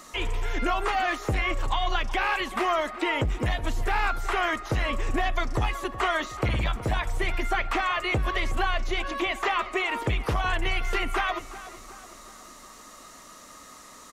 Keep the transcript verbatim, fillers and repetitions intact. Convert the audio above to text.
No mercy, all I got is working. Never stop searching, never quench the thirsty. I'm toxic and psychotic, but there's logic, you can't stop it. It's been chronic since I was